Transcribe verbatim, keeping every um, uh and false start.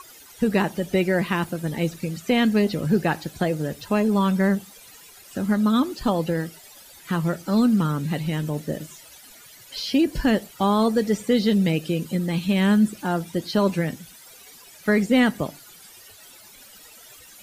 who got the bigger half of an ice cream sandwich or who got to play with a toy longer. So her mom told her how her own mom had handled this. She put all the decision-making in the hands of the children. For example,